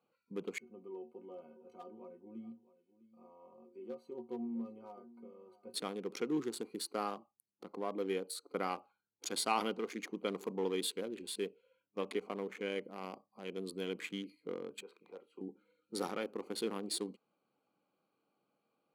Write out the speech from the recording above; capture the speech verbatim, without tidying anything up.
aby to všechno bylo podle řádu a regulí. A věděl jsi o tom nějak speciálně dopředu, že se chystá takováhle věc, která přesáhne trošičku ten fotbalový svět, že si velký fanoušek a, a jeden z nejlepších českých herců zahraje profesionální soutěž?